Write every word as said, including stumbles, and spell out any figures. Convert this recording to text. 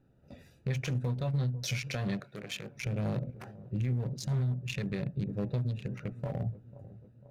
Jeszcze gwałtowne trzeszczenie, które się przerodziło samo siebie i gwałtownie się przerwało.